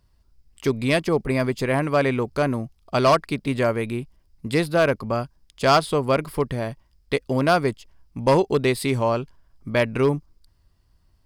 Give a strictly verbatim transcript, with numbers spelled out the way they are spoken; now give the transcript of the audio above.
ਝੁੱਗੀਆਂ ਝੋਂਪੜੀਆਂ ਵਿੱਚ ਰਹਿਣ ਵਾਲੇ ਲੋਕਾਂ ਨੂੰ ਅਲਾਟ ਕੀਤੀ ਜਾਵੇਗੀ, ਜਿਸ ਦਾ ਰਕਬਾ ਚਾਰ ਸੌ ਵਰਗ ਫੁੱਟ ਹੈ ਤੇ ਉਨ੍ਹਾਂ ਵਿੱਚ ਬਹੁ ਉਦੇਸੀ ਹਾਲ, ਬੈੱਡਰੂਮ